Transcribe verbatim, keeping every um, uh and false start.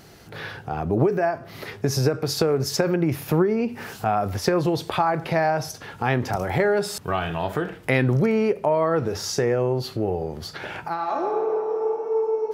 Uh, but with that, this is episode seventy-three uh, of the Sales Wolves podcast. I am Tyler Harris. Ryan Alford. And we are the Sales Wolves. Ow!